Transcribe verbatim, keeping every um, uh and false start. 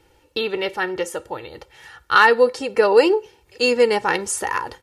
even if I'm disappointed. I will keep going even if I'm sad.